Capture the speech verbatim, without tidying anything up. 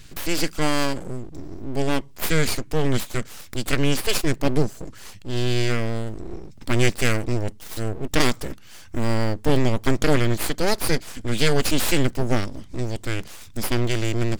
физика была все еще полностью детерминистичной по духу, и понятие ну, вот, утраты полного контроля над ситуацией людей очень сильно пугало. Ну, вот, и, на самом деле именно